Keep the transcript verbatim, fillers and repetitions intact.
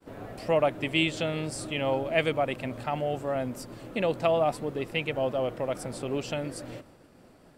product divisions, you know, everybody can come over and, you know, tell us what they think about our products and solutions.